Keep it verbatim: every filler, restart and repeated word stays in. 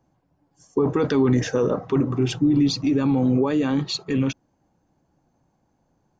Fue protagonizada por Bruce Willis y Damon Wayans en los